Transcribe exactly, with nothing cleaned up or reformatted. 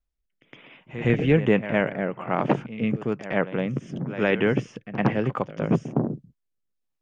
Heavier-than-air aircraft include airplanes, gliders, and helicopters.